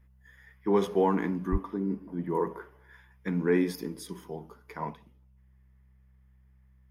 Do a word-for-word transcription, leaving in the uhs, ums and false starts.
He was born in Brooklyn, New York, and raised in Suffolk County.